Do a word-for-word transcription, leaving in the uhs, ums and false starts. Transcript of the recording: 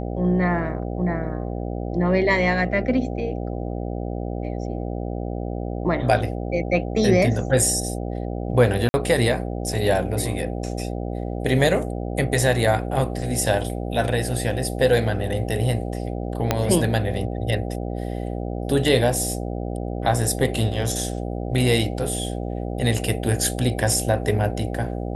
una, una novela de Agatha Christie, como, eh, así, bueno, Vale, entiendo. detectives. Pues bueno, yo lo que haría sería lo siguiente. Primero, empezaría a utilizar las redes sociales, pero de manera inteligente. ¿Cómo es de Sí, manera inteligente? Tú llegas, haces pequeños videitos en el que tú explicas la temática